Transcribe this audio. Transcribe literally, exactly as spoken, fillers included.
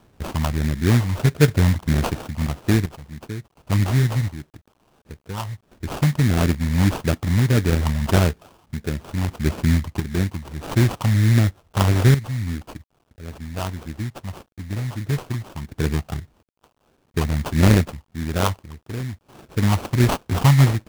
A Mariana Bianchi, recordando que nesta segunda-feira de vinte e sete é um dia de luta. A Terra é centenário do início da Primeira Guerra Mundial, então assim definimos por Bento dezesseis como uma aurora inútil para blindar os direitos e grandes restrições para depois. Durante o Iraque e o Iraque e o Ucrânia serão as três zonas de